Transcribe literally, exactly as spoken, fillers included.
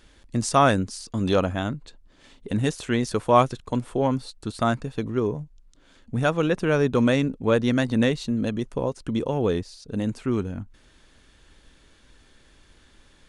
In science, on the other hand, in history so far as it conforms to scientific rule, we have a literary domain where the imagination may be thought to be always an intruder.